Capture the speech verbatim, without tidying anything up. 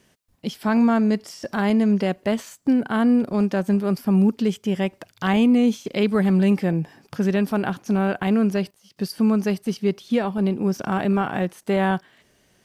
Ich fange mal mit einem der besten an und da sind wir uns vermutlich direkt einig. Abraham Lincoln, Präsident von achtzehnhunderteinundsechzig bis fünfundsechzig, wird hier auch in den U S A immer als der